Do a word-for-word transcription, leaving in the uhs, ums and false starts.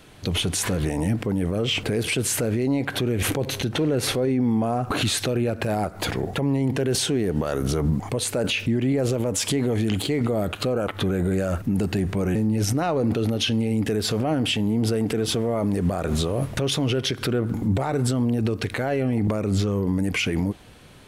to przedstawienie, ponieważ to jest przedstawienie, które w podtytule swoim ma historia teatru. To mnie interesuje bardzo. Postać Jurija Zawadzkiego, wielkiego aktora, którego ja do tej pory nie znałem, to znaczy nie interesowałem się nim, zainteresowała mnie bardzo. To są rzeczy, które bardzo mnie dotykają i bardzo mnie przejmują.